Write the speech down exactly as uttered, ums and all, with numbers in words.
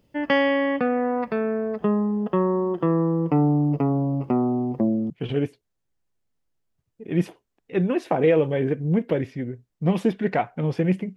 Eles, eles, ele não esfarela, mas é muito parecido. Não sei explicar. Eu não sei nem se tem